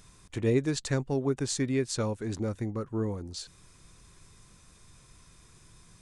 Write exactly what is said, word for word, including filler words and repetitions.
Today this temple with the city itself is nothing but ruins.